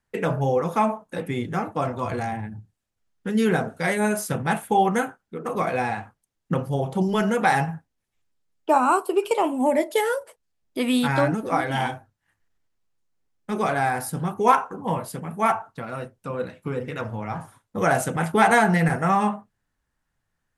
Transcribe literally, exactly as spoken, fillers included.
cái đồng hồ đó không, tại vì nó còn gọi là, nó như là một cái ờ, smartphone á, nó gọi là đồng hồ thông minh đó bạn. Có, tôi biết cái đồng hồ đó chứ. Tại vì tôi À nó cũng gọi đã. là nó gọi là smartwatch, đúng rồi, smartwatch, trời ơi tôi lại quên cái đồng hồ đó. Nó gọi là smartwatch á, nên là nó